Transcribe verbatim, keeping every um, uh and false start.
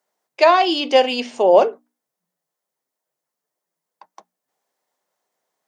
Ga i dy rif ffôn?